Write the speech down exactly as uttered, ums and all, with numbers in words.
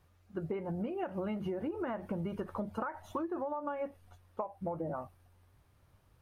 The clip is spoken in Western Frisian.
Der binne mear lingeriemerken dy't it kontrakt slute wolle mei it topmodel.